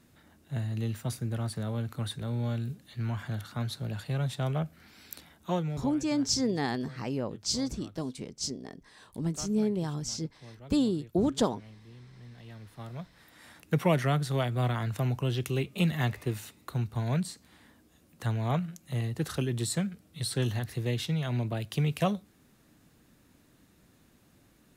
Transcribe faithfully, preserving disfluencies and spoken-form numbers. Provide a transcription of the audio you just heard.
للفصل الدراسي الأول الكورس الأول المرحلة الخامسة والأخيرة إن شاء الله。空间智能还有肢体动觉智能，我们今天聊的是第五种。The prodrugs هو عبارة عن pharmacologically inactive compounds، تمام، تدخل الجسم يصير لها activation يا اما by chemical